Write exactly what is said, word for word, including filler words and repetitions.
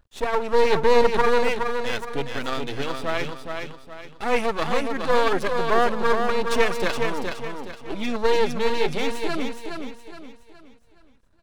Shall we lay a bed upon it? Asked Gudbrand on the hillside. I have a hundred dollars at the bottom of my chest at home. Will you lay as many against them?